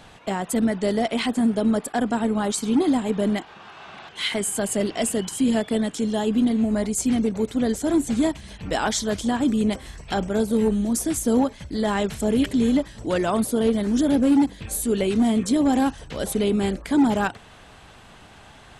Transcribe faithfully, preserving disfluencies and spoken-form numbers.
اعتمد لائحة ضمت أربعة وعشرين لاعبا. حصة الأسد فيها كانت للاعبين الممارسين بالبطولة الفرنسية بعشرة لاعبين، أبرزهم موسى سو لاعب فريق ليل، والعنصرين المجربين سليمان ديوارا وسليمان كامارا.